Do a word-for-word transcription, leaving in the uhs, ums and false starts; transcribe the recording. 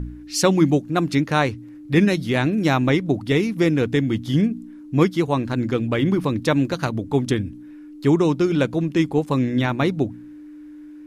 Sau mười một năm triển khai, đến nay dự án nhà máy bột giấy vê en tê mười chín mới chỉ hoàn thành gần bảy mươi phần trăm các hạng mục công trình. Chủ đầu tư là công ty cổ phần nhà máy bột